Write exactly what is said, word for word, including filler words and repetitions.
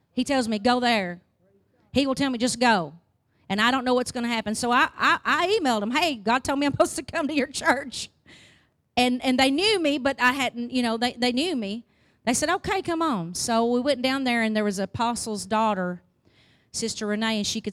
He tells me, go there. He will tell me, just go. And I don't know what's going to happen. So I, I, I emailed him, hey, God told me I'm supposed to come to your church. And and they knew me, but I hadn't, you know, they, they knew me. They said, okay, come on. So we went down there, and there was an apostle's daughter, Sister Renee, and she could